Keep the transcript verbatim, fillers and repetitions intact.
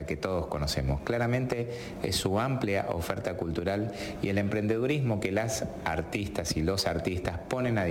que todos conocemos. Claramente es su amplia oferta cultural y el emprendedurismo que las artistas y los artistas ponen a